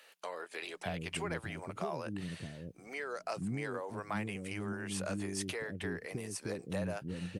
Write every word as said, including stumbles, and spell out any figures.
or video package, whatever you want to call it, Mirror of Miro, reminding viewers of his character and his vendetta